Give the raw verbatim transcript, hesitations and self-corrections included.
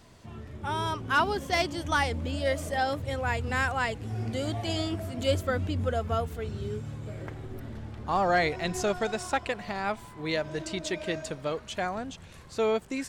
Um, I would say just, like, be yourself and, like, not, like, do things just for people to vote for you. All right, and so for the second half, we have the Teach a Kid to Vote challenge. So if these